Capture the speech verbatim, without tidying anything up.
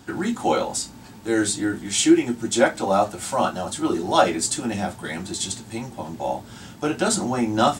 it recoils. There's you're, you're shooting a projectile out the front. Now it's really light, it's two and a half grams, it's just a ping pong ball, but it doesn't weigh nothing.